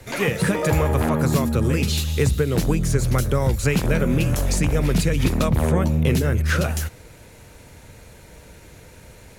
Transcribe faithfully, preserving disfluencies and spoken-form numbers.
Yeah, cut them motherfuckers off the leash. It's been a week since my dogs ate, let them eat. See, I'ma tell you up front and uncut.